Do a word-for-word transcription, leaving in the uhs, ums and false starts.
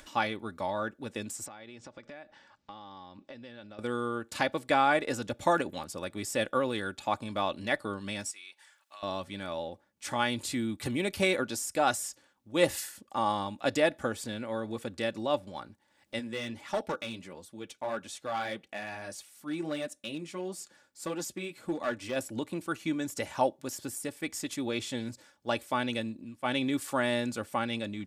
high regard within society and stuff like that. Um, and then another type of guide is a departed one. So like we said earlier, talking about necromancy, of, you know, trying to communicate or discuss with um, a dead person or with a dead loved one. And then helper angels, which are described as freelance angels, so to speak, who are just looking for humans to help with specific situations, like finding a finding new friends or finding a new